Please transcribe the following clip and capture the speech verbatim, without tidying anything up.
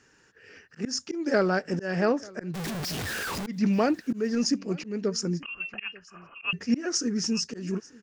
risking their, their health and we demand emergency procurement of sanitary, a clear servicing schedule